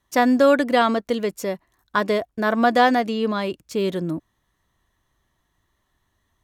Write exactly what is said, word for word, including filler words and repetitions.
ചന്ദോഡ് ഗ്രാമത്തിൽ വെച്ച് അത് നർമദാ നദിയുമായി ചേരുന്നു.